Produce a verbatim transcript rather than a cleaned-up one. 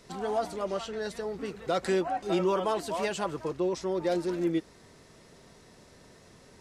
Dumneavoastră la mașină este un pic. Dacă e normal să fie așa, după douăzeci și nouă de ani zile nimic.